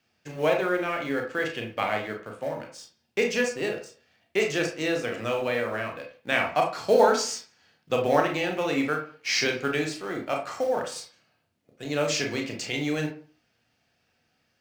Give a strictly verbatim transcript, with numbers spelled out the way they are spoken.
whether or not you're a Christian by your performance. It just is. It just is. There's no way around it. Now, of course, the born-again believer should produce fruit. Of course. You know, should we continue in